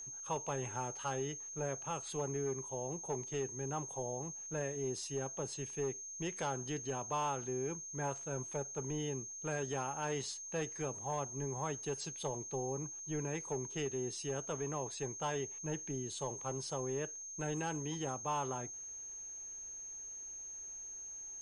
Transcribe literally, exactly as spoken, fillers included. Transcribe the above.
เข้าไปหาไทยและภาคส่วนอื่นของขงเขตแม่น้ำของและเอเชียแปซิฟิกมีการยึดยาบ้าหรือแมทแอมเฟตามีนและยาไอซ์ได้เกือบฮอดหนึ่งร้อยเจ็ดสิบสองโตนอยู่ในขงเขตเอเชียตะวันออกเฉียงใต้ในปีสองพันยี่สิบเอ็ดในนั้นมียาบ้าหลาย